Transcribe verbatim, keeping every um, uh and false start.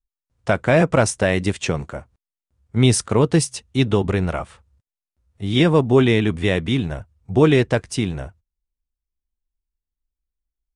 Такая простая девчонка. Мисс Кротость и добрый нрав. Ева более любвеобильна, более тактильна,